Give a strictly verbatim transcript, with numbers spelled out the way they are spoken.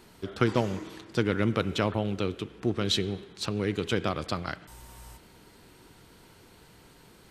推动这个人本交通的部分性成为一个最大的障碍。